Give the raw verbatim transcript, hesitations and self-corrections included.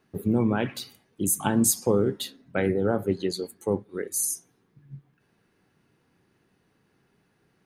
The life of Nomad is unspoilt by the ravages of progress.